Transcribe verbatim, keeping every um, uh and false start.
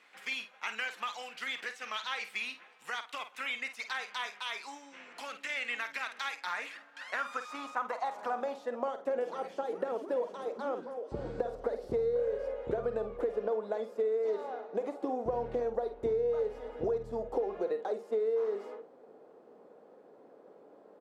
V, I nurse my own dream, piss in my I V. Wrapped up three nitty I, I, I, ooh. Containing, I got I, I. Emphasis, I'm the exclamation mark, turning upside down, still I am. That's precious, grabbing them crazy, no licenses. Niggas too wrong, can't write this. Way too cold with it, ices.